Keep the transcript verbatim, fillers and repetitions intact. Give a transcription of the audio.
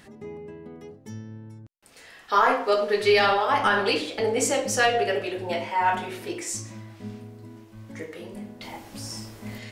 Hi, welcome to G I Y. I'm Lish, and in this episode we're going to be looking at how to fix dripping taps.